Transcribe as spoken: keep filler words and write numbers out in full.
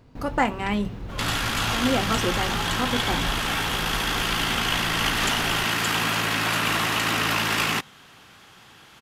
ก็แต่งไงไม่อยากเขาเสียใจชอบไปแต่ง